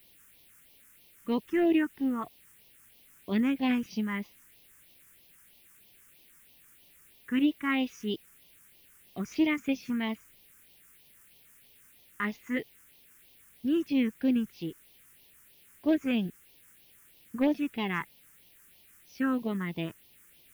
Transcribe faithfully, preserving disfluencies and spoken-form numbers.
ご協力をお願いします。繰り返しお知らせします。明日にじゅうくにち午前ごじから正午まで